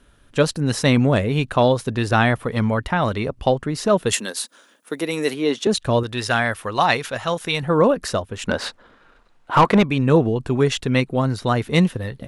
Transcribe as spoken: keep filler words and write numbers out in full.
Just in the same way, he calls the desire for immortality a paltry selfishness, forgetting that he has just called the desire for life a healthy and heroic selfishness. How can it be noble to wish to make one's life infinite